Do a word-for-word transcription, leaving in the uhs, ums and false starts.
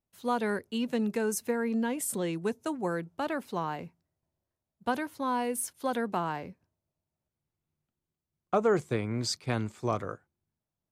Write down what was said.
Flutter even goes very nicely with the word butterfly. Butterflies flutter by. Other things can flutter.